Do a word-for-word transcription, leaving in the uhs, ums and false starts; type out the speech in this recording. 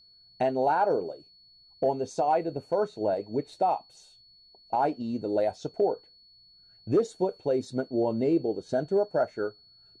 and laterally on the side of the first leg which stops, that is the last support. This foot placement will enable the center of pressure